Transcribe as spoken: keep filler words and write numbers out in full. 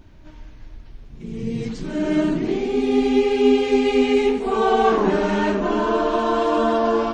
It will be forever.